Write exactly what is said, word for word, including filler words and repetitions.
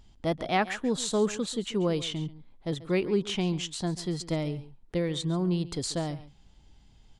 that the actual social situation has greatly changed since his day, there is no need to say.